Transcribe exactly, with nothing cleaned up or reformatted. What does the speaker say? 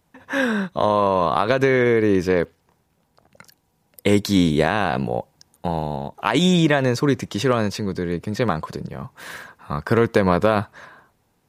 어, 아가들이 이제, 애기야, 뭐, 어, 아이라는 소리 듣기 싫어하는 친구들이 굉장히 많거든요. 어, 그럴 때마다,